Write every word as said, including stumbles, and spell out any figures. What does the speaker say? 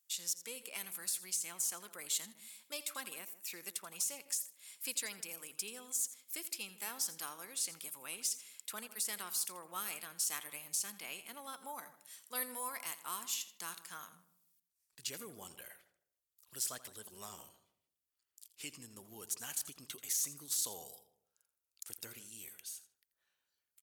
big anniversary sale celebration, May twentieth through the twenty-sixth, featuring daily deals, fifteen thousand dollars in giveaways, twenty percent off store-wide on Saturday and Sunday, and a lot more. Learn more at osh dot com. Did you ever wonder what it's like to live alone, hidden in the woods, not speaking to a single soul for thirty years?